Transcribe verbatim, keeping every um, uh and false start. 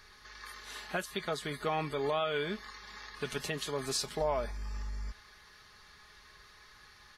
That's because we've gone below the potential of the supply.